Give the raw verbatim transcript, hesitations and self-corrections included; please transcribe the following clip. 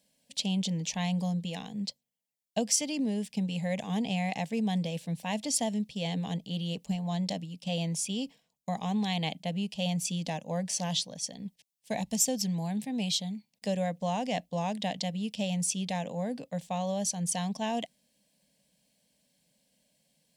change in the Triangle and beyond. Oak City Move can be heard on air every Monday from five to seven p.m. on eighty-eight point one W K N C or online at W K N C dot org slash listen. For episodes and more information, go to our blog at blog dot W K N C dot org or follow us on SoundCloud.